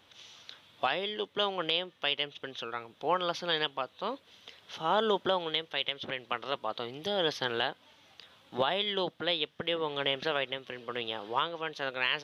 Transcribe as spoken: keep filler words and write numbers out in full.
while லூப்பில் உங்கள் name five times print சொல்கிறாங்க. போன லெசனில் என்ன பார்த்தோம், ஃபார் லூப்பில் உங்கள் நேம் ஃபைவ் டைம்ஸ் பிரிண்ட் பண்ணுறதை பார்த்தோம். இந்த லெசனில் while லூப்பில் எப்படி உங்கள் நேம்ஸை ஃபைவ் டைம் பிரிண்ட் பண்ணுவீங்க. வாங்க ஃப்ரெண்ட்ஸ் அதுக்கு ஆன்சர்